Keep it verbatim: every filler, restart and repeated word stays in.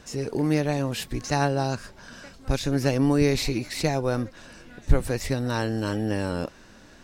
Umierają w szpitalach, po czym zajmuje się ich ciałem profesjonalna